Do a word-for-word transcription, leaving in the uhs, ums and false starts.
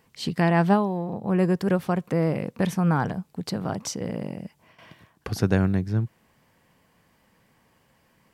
și care avea o, o legătură foarte personală cu ceva ce... Poți să dai un exemplu?